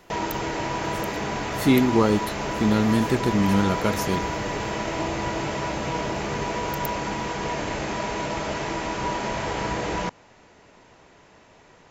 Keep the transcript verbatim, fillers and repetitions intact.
Phil White finalmente terminó en la cárcel.